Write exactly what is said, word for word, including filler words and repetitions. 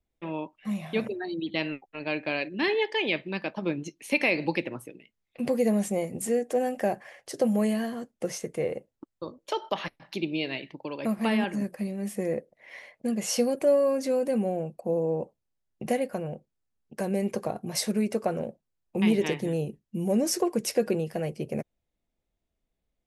も良くはいはい。ないみたいなのがあるから、なんやかんや、なんか多分じ世界がボケてますよね。ボケてますね。ずーっとなんか、ちょっともやーっとしてて。そうちょっとはっきり見えないところがいっわかります、ぱいある。わかります。なんか仕事上でも、こう、誰かの画面とか、まあ、書類とかのをは見るいはいはい。ときに、ものすごく近くに行かないといけない。